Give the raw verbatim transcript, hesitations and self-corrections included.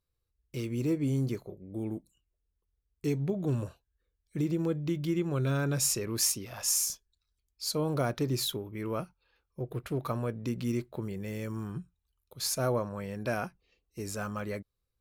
Ebire bingi ku ggulu. Ebbugumu liri mu ddigiri munaana Celsius so ng'ate lisuubirwa okutuuka mu ddigiri kkumi n'emu ku ssaawa mwenda ez'amalya.